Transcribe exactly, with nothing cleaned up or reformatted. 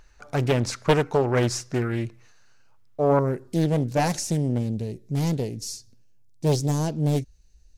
against critical race theory or even vaccine mandate, mandates does not make